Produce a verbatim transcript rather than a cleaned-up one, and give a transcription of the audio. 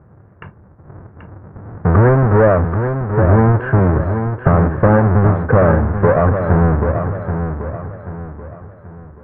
Green grass, green trees, and fine blue sky for afternoon.